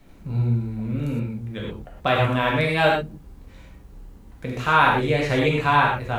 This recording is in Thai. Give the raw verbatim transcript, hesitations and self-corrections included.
อืมเดี๋ยวไปทำงานไม่ก็เป็นทาสไอ้เหี้ยใช้ยิ่งทาสไอ้สัส